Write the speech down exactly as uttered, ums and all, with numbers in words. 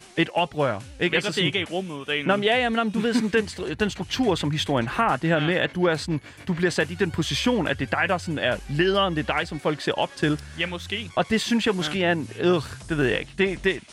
et oprør. Ikke? Altså, det ikke er i rummet. Det er nå, men ja, ja, men du ved sådan, den, stru- den struktur, som historien har, det her ja. med, at du er sådan, du bliver sat i den position, at det er dig, der sådan er lederen, det er dig, som folk ser op til. Ja, måske. Og det synes jeg måske ja. er en... Øh, det ved jeg ikke. Det, det,